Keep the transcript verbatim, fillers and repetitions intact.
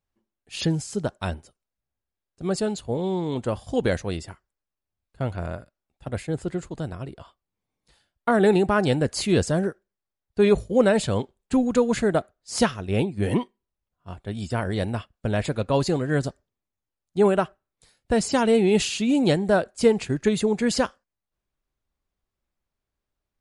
深思的案子。咱们先从这后边说一下，看看他的深思之处在哪里啊。二零零八年的七月三日，对于湖南省株洲市的夏连云啊这一家而言呢，本来是个高兴的日子，因为呢在夏连云十一年的坚持追凶之下，